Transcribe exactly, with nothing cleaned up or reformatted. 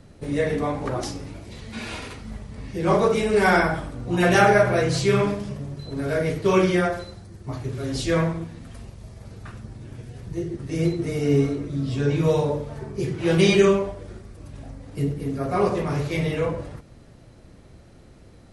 Actividad que el banco hace. El banco tiene una, una larga tradición, una larga historia, más que tradición, de, de, de, y yo digo, es pionero en, en tratar los temas de género.